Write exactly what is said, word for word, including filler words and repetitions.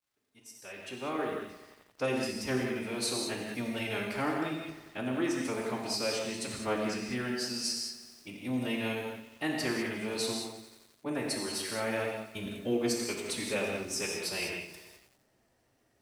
It's Dave Javari. Dave is in Terry Universal and Il Nino currently, and the reason for the conversation is to promote his appearances in Il Nino and Terry Universal when they tour Australia in August of two thousand seventeen.